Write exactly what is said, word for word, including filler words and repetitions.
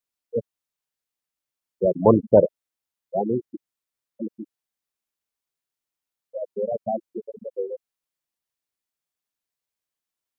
मुनकर यानी तेरा साल की उम्र में